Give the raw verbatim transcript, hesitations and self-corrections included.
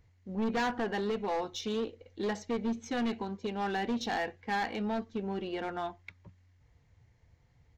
Guidata dalle voci, la spedizione continuò la ricerca e molti morirono.